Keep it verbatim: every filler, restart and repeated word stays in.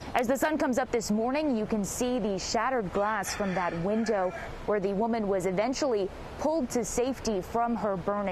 As the sun comes up this morning, you can see the shattered glass from that window where the woman was eventually pulled to safety from her burning